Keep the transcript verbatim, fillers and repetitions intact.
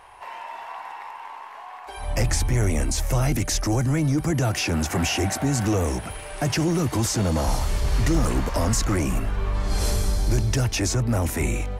Experience five extraordinary new productions from Shakespeare's Globe at your local cinema. Globe on screen. The Duchess of Malfi,